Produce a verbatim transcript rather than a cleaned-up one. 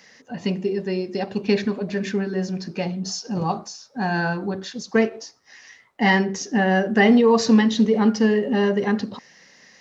I think the, the, the application of augential realism to games a lot, uh, which is great. And uh, then you also mentioned the anti, uh, the anti